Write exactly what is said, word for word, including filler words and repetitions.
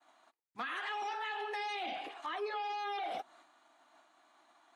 मारा ओरडा कुठे? अय्यो